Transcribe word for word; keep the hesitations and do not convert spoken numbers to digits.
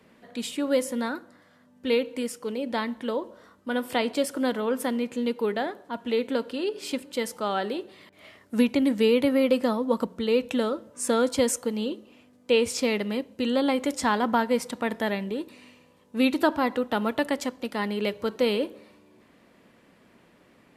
Tissue వేసిన plate తీసుకుని దాంట్లో మనం ఫ్రై చేసుకున్న రోల్స్ అన్నిటిని కూడా ఆ ప్లేట్లోకి షిఫ్ట్ చేసుకోవాలి. వీటిని వేడివేడిగా ఒక ప్లేట్లో సర్వ్ చేసుకుని టేస్ట్ చేయడమే. పిల్లలు అయితే చాలా బాగా ఇష్టపడతారండి. వీటితో పాటు టమాటో కెచప్ని కానీ లేకపోతే